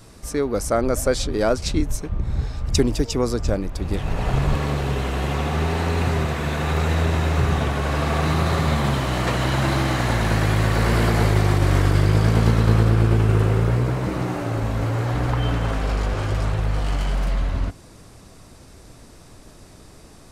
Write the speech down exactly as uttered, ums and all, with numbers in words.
se ugasanga sashe yacitse icyo nicyo kibazo cyane tugira